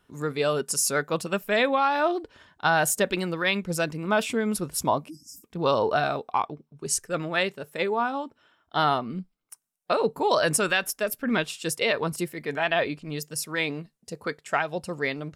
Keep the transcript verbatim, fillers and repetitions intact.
reveal it's a circle to the Feywild. Uh, stepping in the ring, presenting the mushrooms with a small gift will uh, whisk them away to the Feywild. Um, oh, cool. And so that's that's pretty much just it. Once you figure that out, you can use this ring to quick travel to random